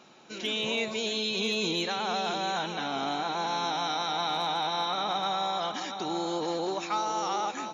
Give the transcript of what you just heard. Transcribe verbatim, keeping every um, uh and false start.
कि वीराना